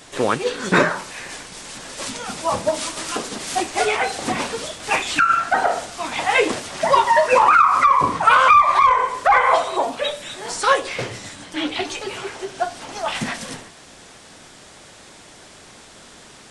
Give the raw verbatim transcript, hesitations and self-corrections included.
One. Whoa, whoa, hey, hey, hey, hey, hey, whoa, whoa, oh, psych. Hey, hey,